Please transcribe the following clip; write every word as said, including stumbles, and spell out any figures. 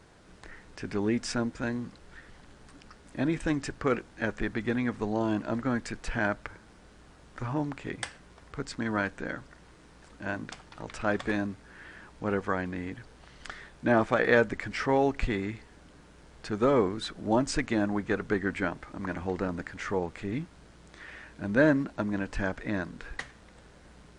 to delete something, anything to put at the beginning of the line, I'm going to tap the home key. Puts me right there. And I'll type in whatever I need. Now if I add the control key to those, once again we get a bigger jump. I'm going to hold down the control key, and then I'm going to tap end.